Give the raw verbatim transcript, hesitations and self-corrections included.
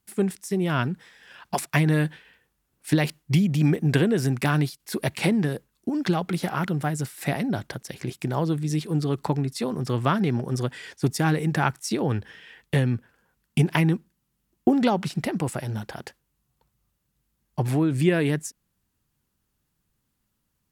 fünfzehn Jahren auf eine, vielleicht die, die mittendrin sind, gar nicht zu erkennende, unglaubliche Art und Weise verändert tatsächlich. Genauso wie sich unsere Kognition, unsere Wahrnehmung, unsere soziale Interaktion ähm, in einem unglaublichen Tempo verändert hat. Obwohl wir jetzt